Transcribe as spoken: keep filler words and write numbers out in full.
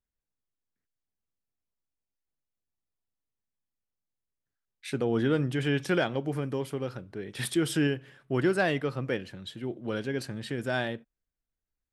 是的，我觉得你就是这两个部分都说的很对，这就是我就在一个很北的城市，就我的这个城市在